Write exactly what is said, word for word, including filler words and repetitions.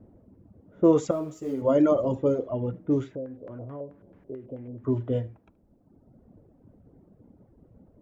So some say, why not offer our two cents on how they can improve them?